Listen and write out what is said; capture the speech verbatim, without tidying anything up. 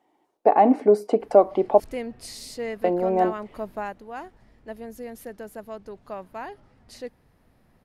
Beeinflusst TikTok die Pop... W tym, czy wykonałam kowadła, nawiązujące do zawodu kowal, czy